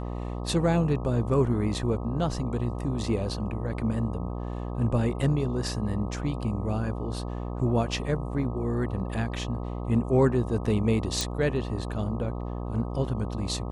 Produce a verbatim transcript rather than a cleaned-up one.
surrounded by votaries who have nothing but enthusiasm to recommend them, and by emulous and intriguing rivals who watch every word and action in order that they may discredit his conduct and ultimately